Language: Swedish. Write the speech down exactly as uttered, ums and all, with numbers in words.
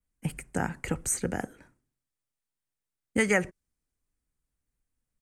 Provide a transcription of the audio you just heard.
Äkta kroppsrebell. Jag hjälper